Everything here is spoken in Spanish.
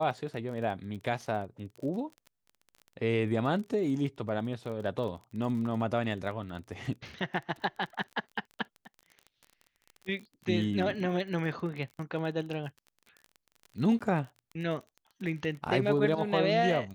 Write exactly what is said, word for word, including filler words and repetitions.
gaseosa, yo era mi casa, un cubo, eh, diamante y listo, para mí eso era todo. No, no mataba ni al dragón antes. Y... No, no, me, no me juzgues, nunca maté al dragón. ¿Nunca? No, lo intenté, Ay, me acuerdo una vez, un